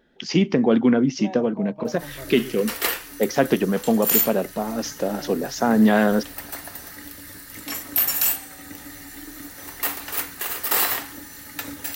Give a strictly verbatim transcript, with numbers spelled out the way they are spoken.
sí tengo alguna visita claro, o alguna cosa que yo, exacto, yo me pongo a preparar pastas o lasañas.